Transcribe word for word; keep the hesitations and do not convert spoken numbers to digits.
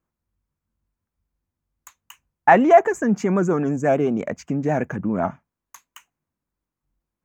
Ali ya kasance mazaunin Zaria ne a cikin jihar Kaduna.